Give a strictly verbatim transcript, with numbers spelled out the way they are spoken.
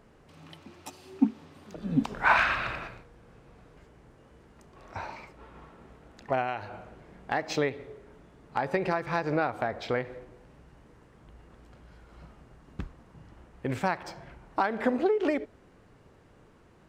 Uh, actually, I think I've had enough, actually. In fact, I'm completely